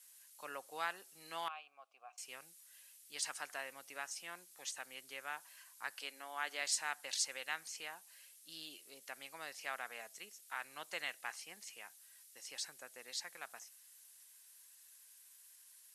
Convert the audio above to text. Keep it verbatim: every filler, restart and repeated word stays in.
Con lo cual no hay motivación y esa falta de motivación pues también lleva a que no haya esa perseverancia y eh, también, como decía ahora Beatriz, a no tener paciencia. Decía Santa Teresa que la paciencia